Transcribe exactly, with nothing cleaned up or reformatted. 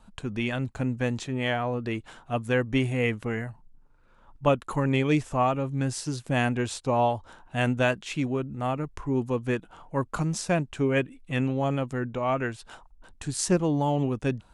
to the unconventionality of their behavior. But Cornélie thought of Missus van der Staal, and that she would not approve of it or consent to it in one of her daughters, to sit alone with a